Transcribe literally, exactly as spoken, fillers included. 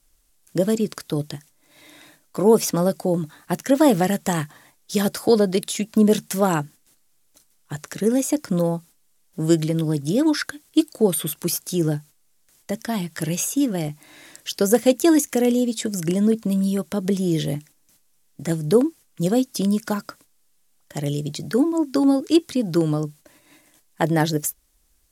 Говорит кто-то: «Кровь с молоком, открывай ворота, я от холода чуть не мертва». Открылось окно, выглянула девушка и косу спустила. Такая красивая, что захотелось королевичу взглянуть на нее поближе. Да в дом не войти никак. Королевич думал, думал и придумал. Однажды